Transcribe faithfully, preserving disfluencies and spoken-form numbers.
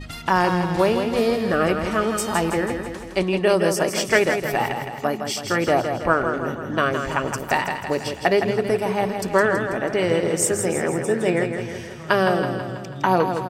I'm weighing in nine pounds lighter, and you know that's like straight up fat, like straight up burn nine pounds of fat, which I didn't even think I had to burn, but I did. It's in there. It was in there. Um, I